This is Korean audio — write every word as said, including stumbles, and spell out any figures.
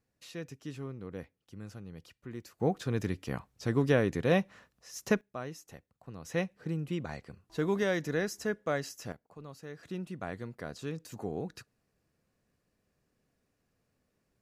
씨의 듣기 좋은 노래 김은서님의 기플리 두 곡 전해드릴게요. 제국의 아이들의 스텝 바이 스텝, 코넛의 흐린 뒤 맑음. 제국의 아이들의 스텝 바이 스텝, 코넛의 흐린 뒤 맑음까지 두 곡 듣고